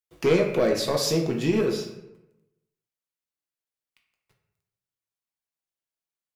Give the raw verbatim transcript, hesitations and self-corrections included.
Tempo aí, só cinco dias?